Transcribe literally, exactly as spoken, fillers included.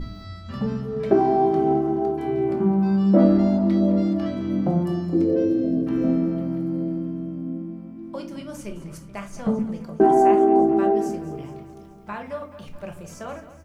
Hoy tuvimos el gustazo de conversar con Pablo Segura. Pablo es profesor